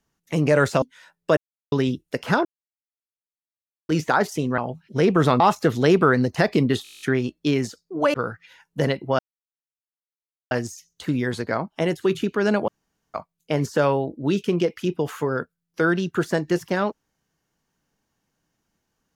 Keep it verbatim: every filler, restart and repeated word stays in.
and get ourselves. But really, the counter, at least I've seen, well, labor's on cost of labor in the tech industry is way cheaper than it was two years ago, and it's way cheaper than it was. And so we can get people for thirty percent discount